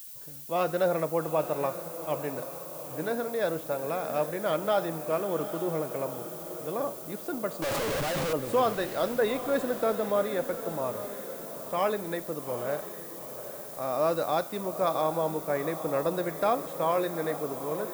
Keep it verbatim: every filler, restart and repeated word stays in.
வா தினகரனை போட்டு பார்த்துடலாம் அப்படின்னு தினகரனே அறிவிச்சிட்டாங்களா அப்படின்னு அண்ணாதிமுகல ஒரு குதூகலம் கிளம்பும். இதெல்லாம் இஃப்ஸ் அண்ட் பட்ஸ். ஸோ அந்த அந்த ஈக்குவேஷனுக்கு தகுந்த மாதிரி எஃபெக்ட் மாறும். ஸ்டாலின் நினைப்பது போல, அதாவது அதிமுக அமமுக இணைப்பு நடந்துவிட்டால் ஸ்டாலின் நினைப்பது போல